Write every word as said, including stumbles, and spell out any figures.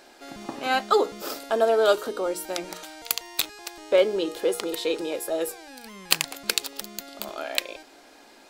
And, oh, another little Clickers thing. Bend me, twist me, shape me, it says. Alright.